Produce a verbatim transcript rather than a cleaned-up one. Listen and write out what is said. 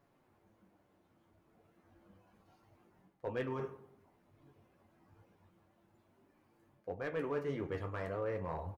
ผมไม่รู้ผมแม่งไม่รู้ว่าจะอยู่ไปทำไมแล้วเว้ยหมอ